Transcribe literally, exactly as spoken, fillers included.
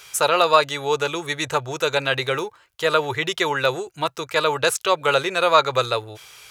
ಸರಳವಾಗಿ ಓದಲು ವಿವಿಧ ಭೂತಗನ್ನಡಿಗಳು, ಕೆಲವು ಹಿಡಿಕೆ ಉಳ್ಳವು ಮತ್ತು ಕೆಲವು ಡೆಸ್ಕ್ಟಾಪ್ಗಳಲ್ಲಿ ನೆರವಾಗಬಲ್ಲವು.